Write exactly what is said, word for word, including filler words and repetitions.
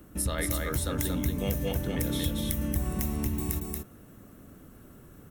Sites are something you won't want to miss.